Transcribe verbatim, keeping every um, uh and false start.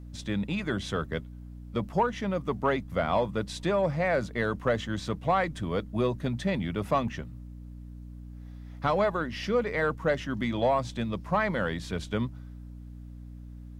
In either circuit, the portion of the brake valve that still has air pressure supplied to it will continue to function. However, should air pressure be lost in the primary system,